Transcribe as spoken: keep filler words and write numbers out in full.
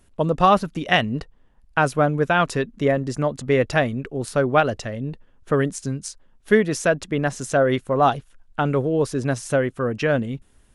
On the part of the end, as when without it the end is not to be attained or so well attained, for instance, food is said to be necessary for life, and a horse is necessary for a journey,